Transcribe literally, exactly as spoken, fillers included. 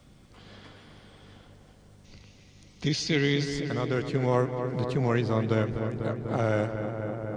This series, another tumor, the tumor is on the uh,